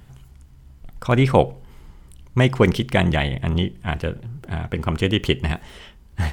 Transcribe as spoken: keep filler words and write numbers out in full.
ข้อที่หกไม่ควรคิดการใหญ่อันนี้อาจจะเป็นความเชื่อที่ผิดนะฮะ